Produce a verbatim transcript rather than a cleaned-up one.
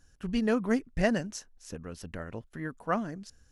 'Twould be no great penance, said Rosa Dartle, for your crimes.